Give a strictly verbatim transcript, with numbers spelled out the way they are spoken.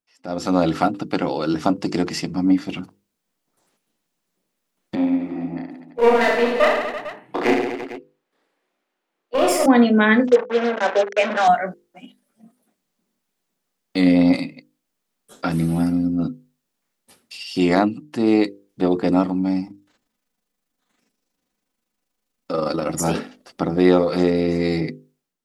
Estaba pensando en elefante, pero el elefante creo que sí es mamífero. Eh, ¿Una pista? ok. Es un animal que tiene una boca enorme. Eh, animal gigante de boca enorme. Oh, la verdad, Sí. estoy perdido. Eh,